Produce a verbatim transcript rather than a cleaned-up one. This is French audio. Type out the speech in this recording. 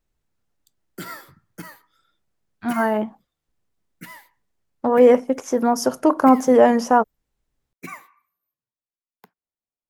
Ouais. Oui, effectivement, surtout quand il y a une charge.